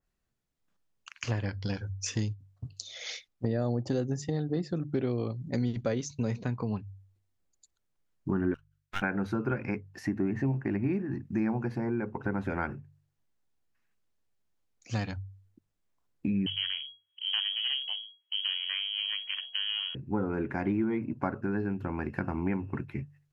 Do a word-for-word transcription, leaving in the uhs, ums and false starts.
Claro, claro, sí. Me llama mucho la atención el béisbol, pero en mi país no es tan común. Bueno, lo- para nosotros, eh, si tuviésemos que elegir, digamos que ese es el deporte nacional. Claro. Y bueno, del Caribe y parte de Centroamérica también, porque